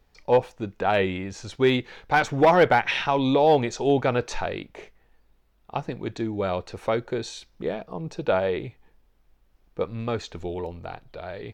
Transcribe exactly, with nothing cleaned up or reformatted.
of the days, as we perhaps worry about how long it's all going to take, I think we'd do well to focus, yeah, on today, but most of all on that day.